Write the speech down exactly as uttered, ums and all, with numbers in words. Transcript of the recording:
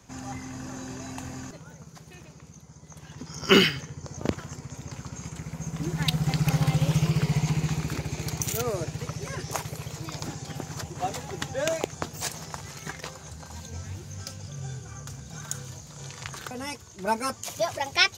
Naik berangkat. Yuk berangkat.